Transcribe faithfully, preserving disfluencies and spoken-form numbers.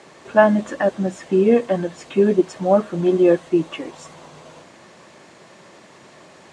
planet's atmosphere and obscured its more familiar features.